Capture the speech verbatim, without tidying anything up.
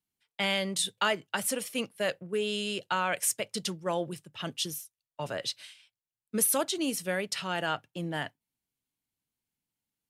And I, I sort of think that we are expected to roll with the punches of it. Misogyny is very tied up in that